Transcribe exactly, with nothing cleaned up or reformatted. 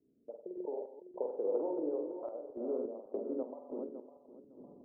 Francisco José Gregorio ha recibido el vino más